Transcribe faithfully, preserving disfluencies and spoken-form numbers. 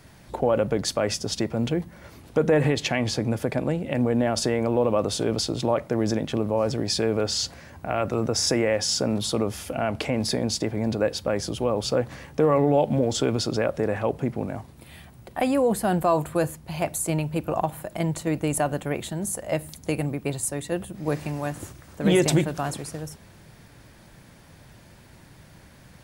quite a big space to step into. But that has changed significantly, and we're now seeing a lot of other services like the Residential Advisory Service, uh, the, the C A S, and sort of um, CanCern stepping into that space as well. So there are a lot more services out there to help people now. Are you also involved with perhaps sending people off into these other directions if they're going to be better suited, working with the Residential yeah, Advisory Service?